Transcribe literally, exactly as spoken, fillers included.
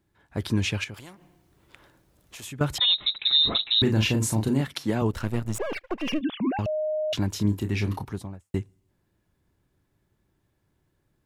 à qui ne cherche rien. Je suis parti d'un chêne centenaire qui a, au travers des l'intimité des jeunes couples enlacés.